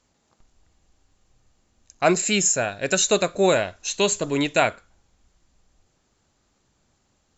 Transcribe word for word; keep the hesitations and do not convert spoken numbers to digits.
Анфиса это что такое что с тобой не так